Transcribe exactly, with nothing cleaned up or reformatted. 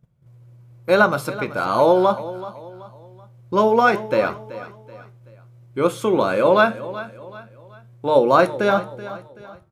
Elämässä pitää olla low-lightteja. Jos sulla ei ole low-lightteja,